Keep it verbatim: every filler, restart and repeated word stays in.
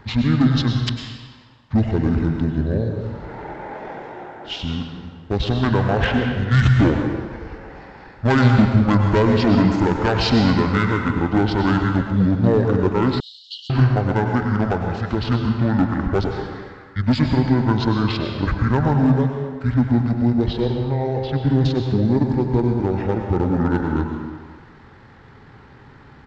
Yo le dicen, floja, le dije al Toto, ¿no? Sí, pásame la malla y listo. No hay un documental sobre el fracaso de la nena que trató de hacer reír y no pudo. No, en la cabeza es más grande y no magnifica siempre todo lo que les pasa. Y entonces trato de pensar eso, respira, Manuela, que es lo peor que puede pasar, nada, siempre vas a poder tratar de trabajar para volver a beber.